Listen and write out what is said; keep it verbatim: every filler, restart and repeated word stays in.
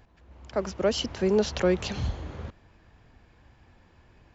как сбросить твои настройки